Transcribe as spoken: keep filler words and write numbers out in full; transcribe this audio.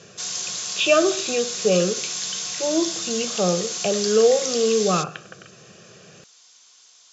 Cheong Siew Keong, Foo Kwee Horng, and Lou Mee Wah.